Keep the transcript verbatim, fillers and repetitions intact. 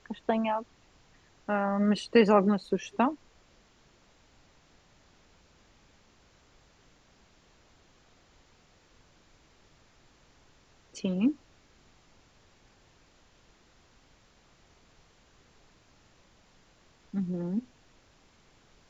castanhado. Ah, mas tens alguma sugestão? Sim. Uhum.